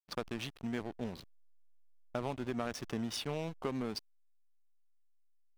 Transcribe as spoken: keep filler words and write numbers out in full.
stratégique numéro onze. Avant de démarrer cette émission, comme